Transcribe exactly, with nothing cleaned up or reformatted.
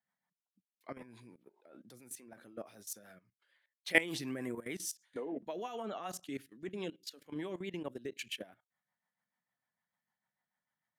I mean, it doesn't seem like a lot has um, changed in many ways. No. But what I want to ask you, if reading it, so from your reading of the literature,